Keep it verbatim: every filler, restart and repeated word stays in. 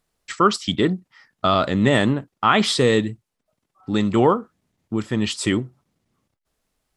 first. He did. Uh, and then I said Lindor would finish two.